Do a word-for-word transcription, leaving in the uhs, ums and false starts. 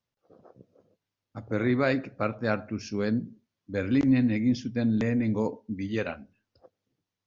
Aperribaik parte hartu zuen Berlinen egin zuten lehenengo bileran.